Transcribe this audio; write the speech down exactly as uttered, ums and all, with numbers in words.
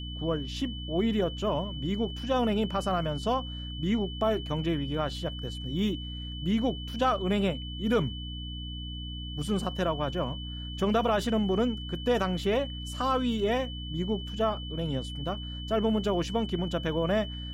구월 십오일이었죠. 미국 투자은행이 파산하면서 미국발 경제위기가 시작됐습니다. 이 미국 투자은행의 이름 무슨 사태라고 하죠? 정답을 아시는 분은 그때 당시에 사 위의 미국 투자은행이었습니다. 짧은 문자 오십 원, 긴 문자 백 원에